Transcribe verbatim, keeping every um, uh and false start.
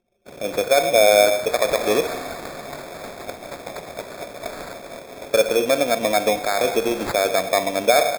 Untuk kan uh, kita kocok dulu. Preteliman dengan mengandung karet jadi bisa gampang mengendap.